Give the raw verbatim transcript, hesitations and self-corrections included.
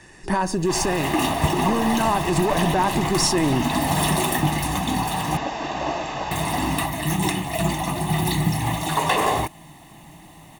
Passage is saying, you're not, is what Habakkuk is saying.